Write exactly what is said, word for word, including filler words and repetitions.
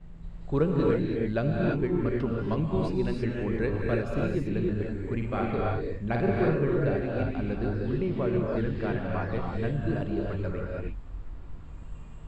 குரங்குகள், லங்கூர்கள் மற்றும் மங்கூஸ் இனங்கள் போன்ற பல சிறிய விலங்குகள் குறிப்பாக நகர்ப்புறங்களுக்கு அருகில் அல்லது உள்ளே வாழும் திறன் காரணமாக நன்கு அறியப்பட்டவை.